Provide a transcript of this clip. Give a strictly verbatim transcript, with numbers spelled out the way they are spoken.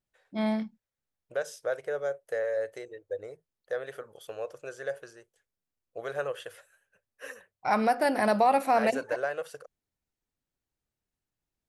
اه. بس بعد كده بقى ت- تقلي البانيه، تعملي في البقسماط وتنزليها في الزيت، وبالهنا والشفا. عامة انا بعرف عايزه اعملها. تدلعي نفسك.